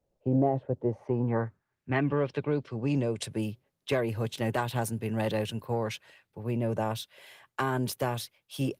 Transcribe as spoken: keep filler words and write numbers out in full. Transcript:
he met with this senior member of the group, who we know to be Gerry Hutch. Now, that hasn't been read out in court, but we know that. And that he